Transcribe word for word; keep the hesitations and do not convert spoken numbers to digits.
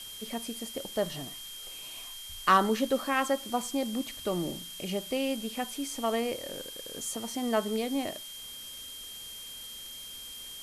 dýchací cesty otevřené. A může docházet vlastně buď k tomu, že ty dýchací svaly se vlastně nadměrně